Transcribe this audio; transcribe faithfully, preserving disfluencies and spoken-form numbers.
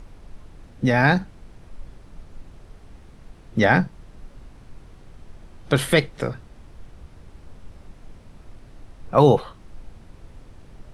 Ya, ya, perfecto. Oh,